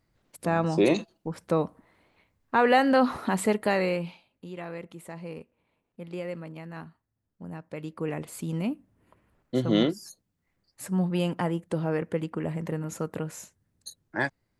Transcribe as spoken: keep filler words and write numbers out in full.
Estábamos ¿Sí? justo hablando acerca de ir a ver quizás eh, el día de mañana una película al cine. Ujú. Somos, somos bien adictos a ver películas entre nosotros.